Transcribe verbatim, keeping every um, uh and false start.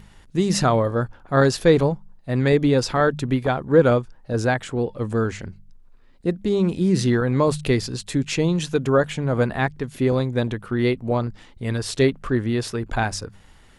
These, however, are as fatal and may be as hard to be got rid of as actual aversion, it being easier in most cases to change the direction of an active feeling than to create one in a state previously passive.